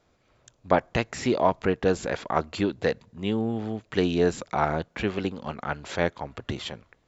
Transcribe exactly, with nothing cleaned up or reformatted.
but taxi operators have argued that new players are thribbling on unfair competition